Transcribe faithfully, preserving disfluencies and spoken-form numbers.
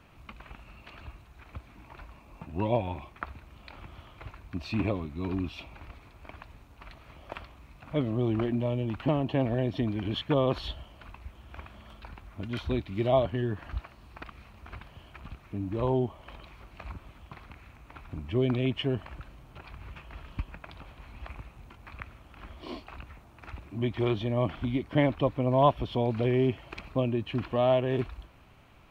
raw and see how it goes. I haven't really written down any content or anything to discuss. I just like to get out here and go enjoy nature, because you know you get cramped up in an office all day Monday through Friday,